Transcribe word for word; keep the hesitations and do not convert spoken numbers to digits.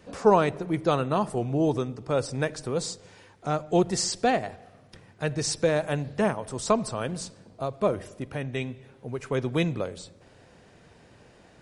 pride that we've done enough or more than the person next to us, uh, or despair, and despair and doubt, or sometimes uh, both, depending on which way the wind blows.